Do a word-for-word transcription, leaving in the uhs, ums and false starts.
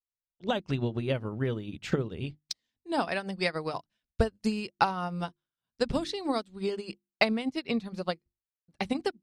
likely will we ever really, truly. No, I don't think we ever will. But the um, the potioning world really, I meant it in terms of like, I think the